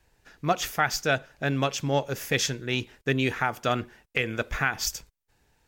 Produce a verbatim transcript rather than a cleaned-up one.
much faster and much more efficiently than you have done in the past.